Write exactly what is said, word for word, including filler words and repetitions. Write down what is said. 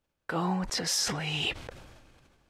Go to sleep.